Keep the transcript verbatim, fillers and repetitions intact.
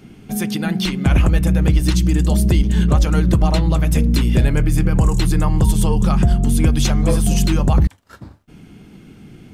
Sekinen ki merhamet edemeyiz, hiçbiri dost değil. Racan öldü baronla ve tekti. Deneme bizi be mono kuzinamlısı soğuka. Pusuya düşen bizi suçluyor bak.